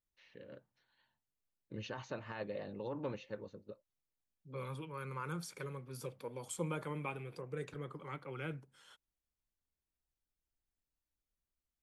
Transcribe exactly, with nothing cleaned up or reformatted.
مش مش احسن حاجه يعني، الغربه مش حلوه صدق. مظبوط، انا مع نفس كلامك بالظبط والله، خصوصا بقى كمان بعد ما ربنا يكرمك يبقى معاك اولاد.